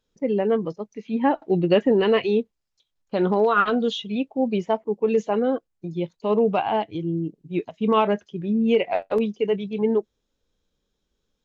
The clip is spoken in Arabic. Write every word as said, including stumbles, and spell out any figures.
اللي انا انبسطت فيها، وبالذات ان انا ايه، كان هو عنده شريك وبيسافروا كل سنة يختاروا بقى ال... بيبقى في معرض كبير قوي كده بيجي منه